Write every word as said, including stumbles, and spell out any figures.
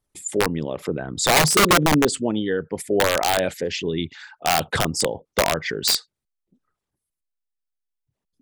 formula for them. So I'll still give them this one year before I officially uh, cancel the Archers.